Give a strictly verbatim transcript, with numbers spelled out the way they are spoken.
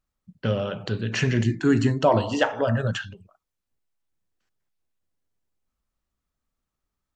的的的，甚至都已经到了以假乱真的程度了。